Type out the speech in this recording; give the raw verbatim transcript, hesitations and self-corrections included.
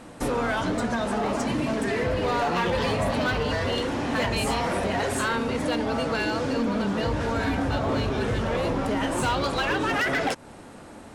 Sora twenty eighteen. Well, I released my E P, Yes. Yes. Um, it's done really well. It was on the Billboard Uplink one hundred. Yes. So I was like, oh my god.